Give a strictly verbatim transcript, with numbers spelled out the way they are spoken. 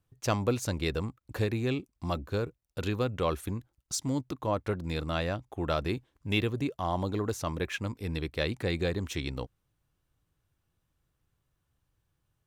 ചമ്പൽ സങ്കേതം, gharial, mugger, river dolphin, smooth quoted നീർനായ കൂടാതെ നിരവധി ആമകളുടെ സംരക്ഷണം എന്നിവയ്ക്കായി കൈകാര്യം ചെയ്യുന്നു.